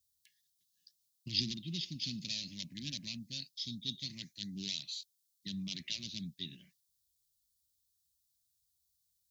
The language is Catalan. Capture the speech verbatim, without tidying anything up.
Les obertures concentrades de la primera planta són totes rectangulars i emmarcades amb pedra.